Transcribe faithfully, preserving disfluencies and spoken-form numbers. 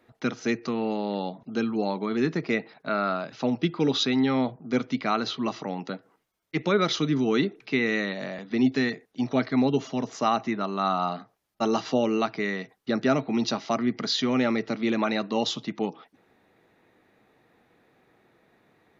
terzetto del luogo e vedete che eh, fa un piccolo segno verticale sulla fronte. E poi verso di voi, che venite in qualche modo forzati dalla, dalla folla che pian piano comincia a farvi pressione, a mettervi le mani addosso, tipo